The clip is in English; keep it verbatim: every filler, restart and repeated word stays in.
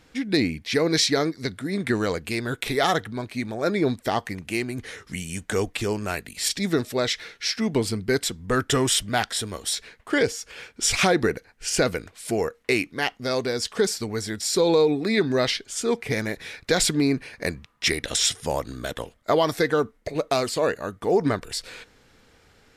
Journey, Jonas Young, The Green Gorilla Gamer, Chaotic Monkey, Millennium Falcon Gaming, Ryuko Kill ninety, Stephen Flesh, Strubles and Bits, Bertos Maximos, Chris, Hybrid seven four eight, Matt Valdez, Chris the Wizard, Solo, Liam Rush, Silkanet, Decimine, and Jadus Von Metal. I want to thank our, uh, sorry, our gold members.